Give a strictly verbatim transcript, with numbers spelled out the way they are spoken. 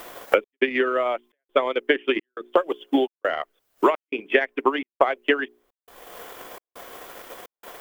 Let's get your uh, stats on officially. Let's start with Schoolcraft. Rushing, Jack DeBree, five carries.